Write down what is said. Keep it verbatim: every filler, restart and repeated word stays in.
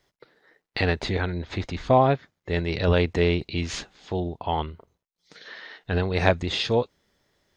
and at two hundred fifty-five, then the L E D is full on. And then we have this short